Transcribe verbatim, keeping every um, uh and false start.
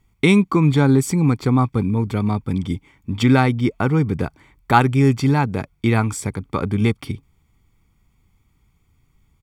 ꯏꯪ ꯀꯨꯝꯖꯥ ꯂꯤꯁꯤꯡ ꯑꯃ ꯆꯃꯥꯄꯟ ꯃꯧꯗ꯭ꯔꯥ ꯃꯥꯄꯟꯒꯤ ꯖꯨꯂꯥꯏꯒꯤ ꯑꯔꯣꯏꯕꯗ ꯀꯥꯔꯒꯤꯜ ꯖꯤꯂꯥꯗ ꯏꯔꯥꯡ ꯁꯥꯒꯠꯄ ꯑꯗꯨ ꯂꯦꯞꯈꯤ꯫